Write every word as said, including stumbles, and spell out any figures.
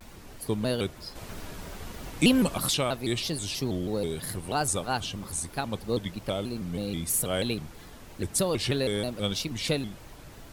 זאת אומרת, אם עכשיו יש איזשהו חברה זרה שמחזיקה מטבעות דיגיטליים ישראלים, לצורך של אנשים של